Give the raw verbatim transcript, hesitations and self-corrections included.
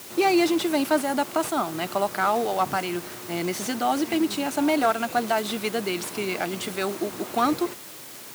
E aí a gente vem fazer a adaptação, né? Colocar o, o aparelho é, nesses idosos e permitir essa melhora na qualidade de vida deles, que a gente vê o, o quanto